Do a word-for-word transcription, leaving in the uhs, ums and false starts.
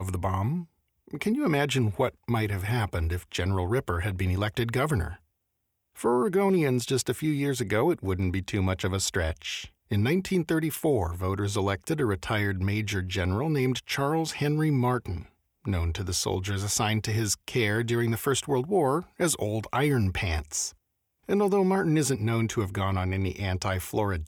of the bomb? Can you imagine what might have happened if General Ripper had been elected governor? For Oregonians just a few years ago, it wouldn't be too much of a stretch. In nineteen thirty-four, voters elected a retired Major General named Charles Henry Martin, known to the soldiers assigned to his care during the First World War as Old Iron Pants. And although Martin isn't known to have gone on any anti-Florida